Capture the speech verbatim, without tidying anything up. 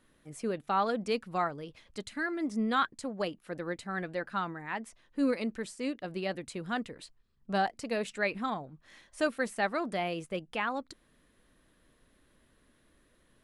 who had followed Dick Varley, determined not to wait for the return of their comrades, who were in pursuit of the other two hunters, but to go straight home. So for several days they galloped